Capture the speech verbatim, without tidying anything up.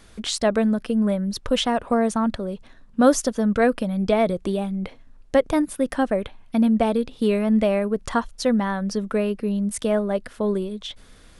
stubborn-looking limbs push out horizontally, most of them broken and dead at the end, but densely covered and embedded here and there with tufts or mounds of gray-green scale-like foliage.